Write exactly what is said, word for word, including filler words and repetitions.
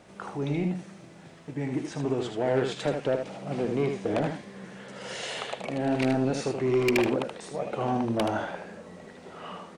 clean. Maybe I can get some of those wires tucked up underneath there. And then this will be what it's like on the